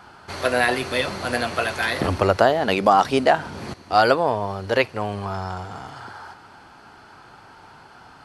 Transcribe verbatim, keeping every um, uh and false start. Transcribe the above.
Pananalig ba yun? Pananampalataya? Pananampalataya, nag-ibang akida. Alam mo, direct nung uh,